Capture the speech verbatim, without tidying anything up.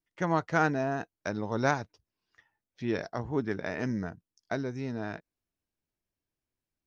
كما كان الغلاة في عهود الأئمة الذين